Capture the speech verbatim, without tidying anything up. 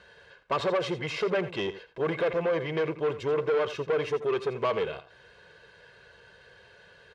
পাশাপাশি বিশ্বব্যাংকে পরিকাঠামোয় ঋণের উপর জোর দেওয়ার সুপারিশও করেছেন বামেরা।